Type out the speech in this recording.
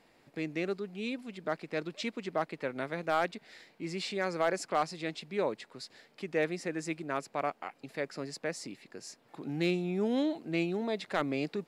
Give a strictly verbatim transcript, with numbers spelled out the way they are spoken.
Dependendo do nível de bactéria, do tipo de bactéria, na verdade, existem as várias classes de antibióticos que devem ser designados para infecções específicas. Nenhum, nenhum medicamento